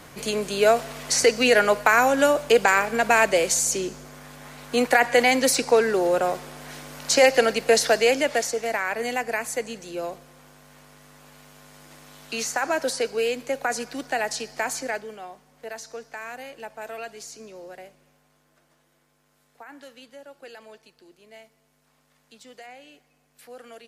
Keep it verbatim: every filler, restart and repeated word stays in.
In Dio seguirono Paolo e Barnaba ad essi, intrattenendosi con loro, cercano di persuaderli a perseverare nella grazia di Dio. Il sabato seguente quasi tutta la città si radunò per ascoltare la parola del Signore. Quando videro quella moltitudine, i giudei furono